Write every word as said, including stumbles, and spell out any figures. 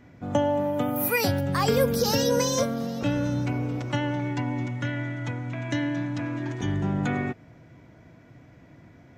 Freak, are you kidding me?